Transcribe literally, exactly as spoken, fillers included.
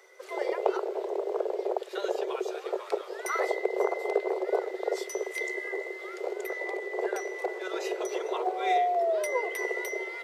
上次骑马骑的挺爽的。这都骑个平马贵。